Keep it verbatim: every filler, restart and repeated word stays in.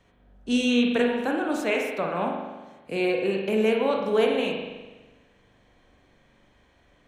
Y preguntándonos esto, ¿no? Eh, el, el ego duele.